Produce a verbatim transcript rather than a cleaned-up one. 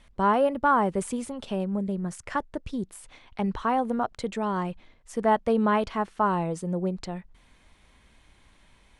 By and by the season came when they must cut the peats and pile them up to dry, so that they might have fires in the winter.